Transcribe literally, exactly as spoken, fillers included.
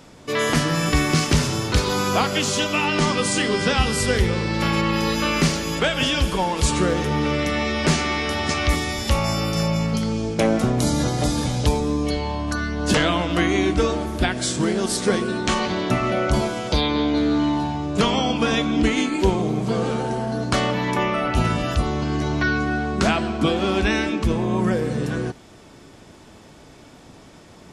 Like a ship out on the sea without a sail, baby, you're going astray. Tell me the facts real straight. Don't make me over. Rapid and glory.